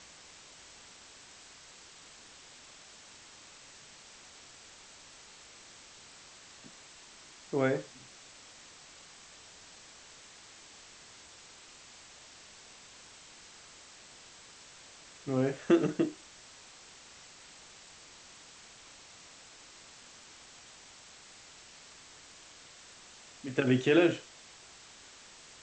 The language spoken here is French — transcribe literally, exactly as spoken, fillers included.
Ouais. Ouais. Mais t'avais quel âge?